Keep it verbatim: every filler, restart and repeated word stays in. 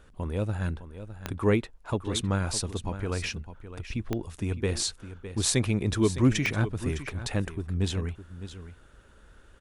On the other hand, the great helpless mass of the population, the people of the abyss, was sinking into a brutish apathy of content with misery.